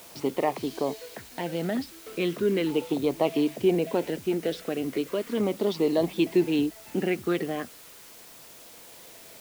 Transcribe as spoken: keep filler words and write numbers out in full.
de tráfico. Además, el túnel de Kiyotaki tiene cuatrocientos cuarenta y cuatro metros de longitud y, recuerda,